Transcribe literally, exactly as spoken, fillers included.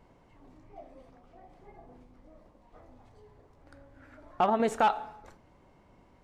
अब हम इसका